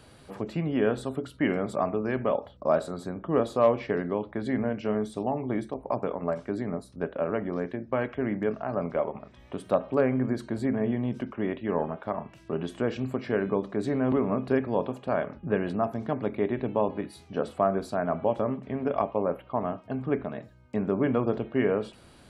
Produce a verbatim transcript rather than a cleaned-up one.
fourteen years of experience under their belt. Licensed in Curacao, Cherry Gold Casino joins a long list of other online casinos that are regulated by a Caribbean island government. To start playing this casino, you need to create your own account. Registration for Cherry Gold Casino will not take a lot of time. There is nothing complicated about this. Just find the sign up button in the upper left corner and click on it. In the window that appears,